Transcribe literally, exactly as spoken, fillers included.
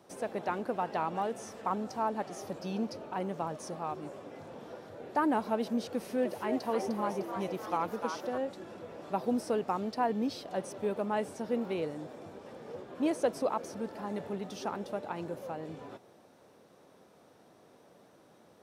Der Gedanke war damals, Bammental hat es verdient, eine Wahl zu haben. Danach habe ich mich gefühlt eintausendmal mir die Frage gestellt, warum soll Bammental mich als Bürgermeisterin wählen? Mir ist dazu absolut keine politische Antwort eingefallen.